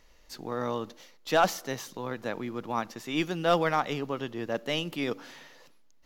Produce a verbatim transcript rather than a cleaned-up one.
this world justice, Lord, that we would want to see, even though we're not able to do that. Thank you